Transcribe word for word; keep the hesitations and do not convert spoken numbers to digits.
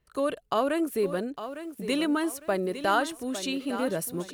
کوٚر اورنگزیبن دِلہِ منٛز پننہِ تاج پوٗشی ہٕنٛدِ رسمُک